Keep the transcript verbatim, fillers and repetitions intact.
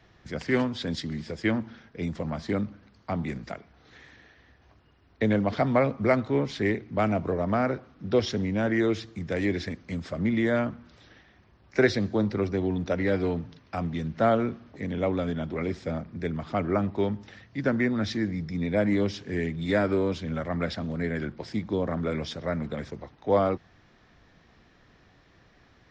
sensibilización e información ambiental. En el Maján Blanco se van a programar dos seminarios y talleres en, en familia, tres encuentros de voluntariado ambiental en el aula de naturaleza del Maján Blanco y también una serie de itinerarios eh, guiados en la Rambla de Sangonera y del Pocico, Rambla de los Serrano y Cabezo Pascual.